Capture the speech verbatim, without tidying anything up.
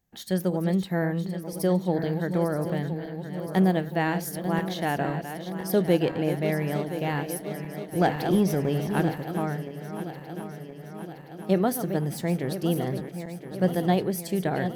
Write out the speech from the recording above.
Just as the woman turned, still holding her door open, and then a vast black shadow, so big it made Marielle gasp, leapt easily out of the car. It must have been the stranger's demon, but the night was too dark,